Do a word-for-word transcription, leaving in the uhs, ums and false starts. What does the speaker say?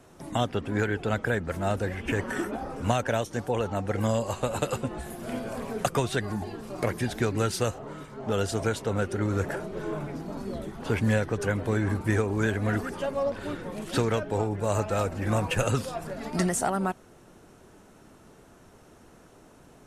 Má to tu výhodu, je to na kraji Brna, takže člověk má krásný pohled na Brno a, a kousek prakticky od lesa, do lesa to je sto metrů, tak což mě jako trampovi vyhovuje, že můžu courat po houbách a tak, když mám čas. Dnes ale